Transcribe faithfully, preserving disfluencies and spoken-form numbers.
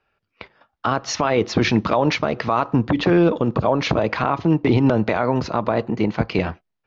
A zwei zwischen Braunschweig-Watenbüttel und Braunschweig Hafen behindern Bergungsarbeiten den Verkehr.